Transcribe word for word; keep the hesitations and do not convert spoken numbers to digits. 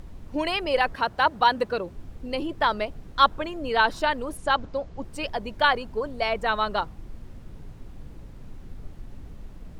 ਹੁਣੇ ਮੇਰਾ ਖਾਤਾ ਬੰਦ ਕਰੋ, ਨਹੀਂ ਤਾਂ ਮੈਂ ਆਪਣੀ ਨਿਰਾਸ਼ਾ ਨੂੰ ਸਭ ਤੋਂ ਉੱਚੇ ਅਧਿਕਾਰੀ ਕੋਲ ਲੈ ਜਾਵਾਂਗਾ।